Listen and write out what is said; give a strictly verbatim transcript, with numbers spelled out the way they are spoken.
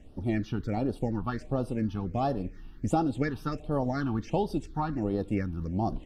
New Hampshire tonight is former Vice President Joe Biden. He's on his way to South Carolina, which holds its primary at the end of the month.